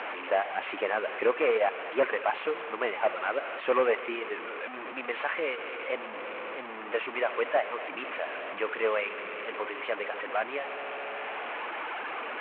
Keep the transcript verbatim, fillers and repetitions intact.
Así que nada, creo que aquí el repaso no me he dejado nada. Solo decir, mi mensaje en, en resumidas cuentas es optimista. Yo creo en el potencial de Castlevania.